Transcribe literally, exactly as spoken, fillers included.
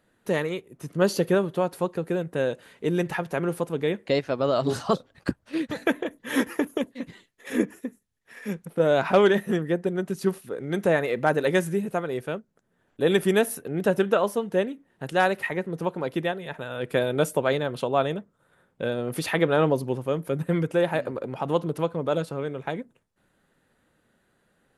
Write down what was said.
انت يعني تتمشى كده وتقعد تفكر كده، انت ايه اللي انت حابب تعمله الفتره الجايه. كيف بدأ الخلق. فحاول يعني بجد ان انت تشوف ان انت يعني بعد الاجازه دي هتعمل ايه، فاهم؟ لان في ناس ان انت هتبدا اصلا تاني هتلاقي عليك حاجات متراكمه اكيد، يعني احنا كناس طبيعيين يعني ما شاء الله علينا. آه، مفيش حاجه بنعملها مظبوطه، فاهم؟ فدايما بتلاقي ح- مم. محاضرات متراكمه بقالها شهرين ولا حاجه.